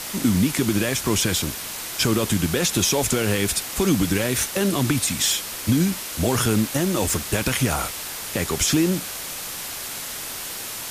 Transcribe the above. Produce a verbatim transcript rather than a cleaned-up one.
Unieke bedrijfsprocessen. Zodat u de beste software heeft voor uw bedrijf en ambities. Nu, morgen en over dertig jaar. Kijk op slim